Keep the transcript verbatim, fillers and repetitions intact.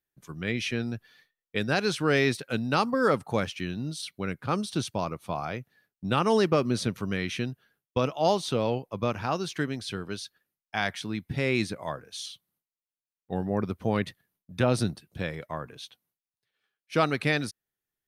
information. And that has raised a number of questions when it comes to Spotify, not only about misinformation, but also about how the streaming service actually pays artists, or more to the point, doesn't pay artists. Sean McCann is